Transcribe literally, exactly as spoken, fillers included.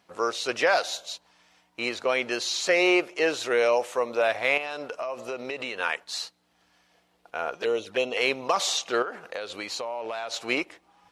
verse suggests. He's going to save Israel from the hand of the Midianites. Uh, there has been a muster, as we saw last week,